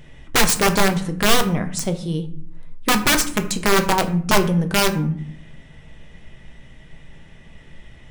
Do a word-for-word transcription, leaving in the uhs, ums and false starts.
"Best go down to the gardener," said he. "You're best fit to go about and dig in the garden."